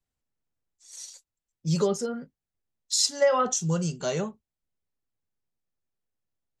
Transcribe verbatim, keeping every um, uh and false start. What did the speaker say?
이것은 실내화 주머니인가요?